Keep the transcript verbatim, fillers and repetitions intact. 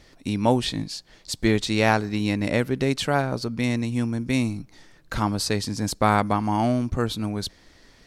emotions, spirituality, and the everyday trials of being a human being. Conversations inspired by my own personal experience.